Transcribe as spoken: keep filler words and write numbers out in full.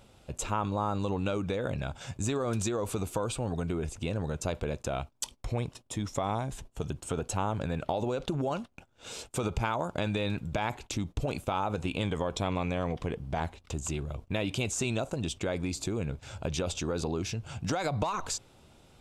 a timeline little node there, and uh, zero and zero for the first one. We're going to do it again, and we're going to type it at uh, zero point two five for the for the time, and then all the way up to one for the power, and then back to zero point five at the end of our timeline there, and we'll put it back to zero. Now you can't see nothing. Just drag these two and adjust your resolution. Drag a box